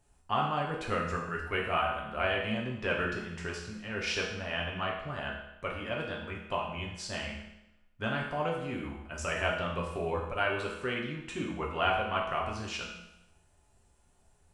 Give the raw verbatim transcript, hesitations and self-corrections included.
On my return from Earthquake Island, I again endeavored to interest an airship man in my plan, but he evidently thought me insane. Then I thought of you, as I had done before, but I was afraid you too would laugh at my proposition.